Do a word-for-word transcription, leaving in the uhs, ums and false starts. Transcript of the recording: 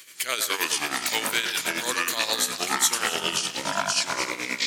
Because of COVID and the protocols and the concerns.